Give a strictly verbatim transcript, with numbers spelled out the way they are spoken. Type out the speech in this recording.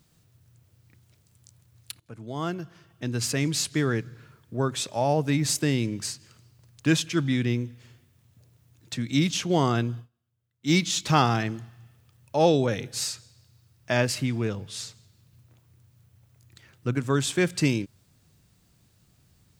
But one and the same Spirit works all these things, distributing to each one, each time, always, as He wills. Look at verse fifteen.